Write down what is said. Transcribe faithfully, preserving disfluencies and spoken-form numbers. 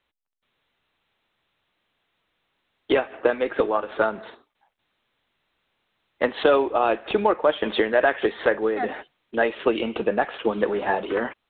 Yeah, that makes a lot of sense. And so uh, two more questions here, and that actually segued nicely into the next one that we had here.